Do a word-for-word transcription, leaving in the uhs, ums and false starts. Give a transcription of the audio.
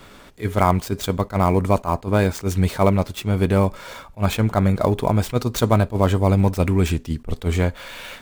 i v rámci třeba kanálu Dva tátové, jestli s Michalem natočíme video o našem coming outu a my jsme to třeba nepovažovali moc za důležitý, protože